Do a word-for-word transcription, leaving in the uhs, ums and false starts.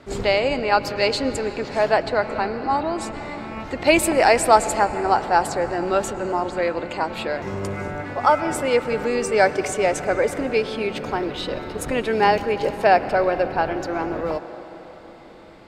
Today in the observations, and we compare that to our climate models, the pace of the ice loss is happening a lot faster than most of the models are able to capture. Well, obviously, if we lose the Arctic sea ice cover, it's going to be a huge climate shift. It's going to dramatically affect our weather patterns around the world.